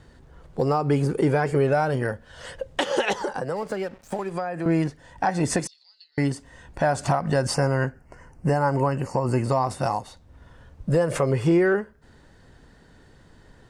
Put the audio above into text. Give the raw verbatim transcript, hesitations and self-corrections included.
will now be evacuated out of here. And then once I get forty-five degrees, actually sixty-one degrees past top dead center, then I'm going to close the exhaust valves. Then from here